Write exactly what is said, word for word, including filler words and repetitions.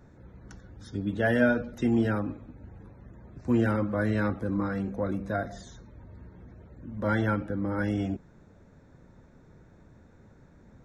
Sriwijaya tim yang punya banyak pemain kualitas, banyak pemain